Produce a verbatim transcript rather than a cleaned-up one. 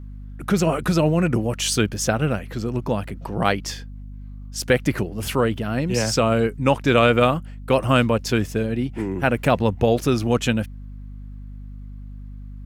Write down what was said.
because I because I wanted to watch Super Saturday because it looked like a great spectacle, the three games. Yeah. So knocked it over, got home by two thirty, mm. had a couple of bolters watching a